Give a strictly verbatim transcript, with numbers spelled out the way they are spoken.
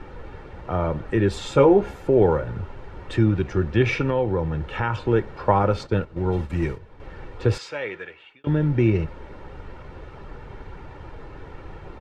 Um, it is so foreign to the traditional Roman Catholic Protestant worldview to say that a human being